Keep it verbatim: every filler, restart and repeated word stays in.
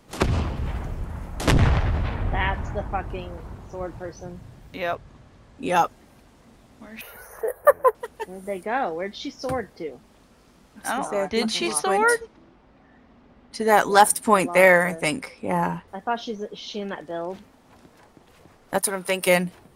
That's the fucking sword person. Yep. Yep. Where's she sitting? Where'd they go? Where'd she sword to? Oh, did she sword? To that left point there, I think. Yeah. I thought she's is she in that build. That's what I'm thinking.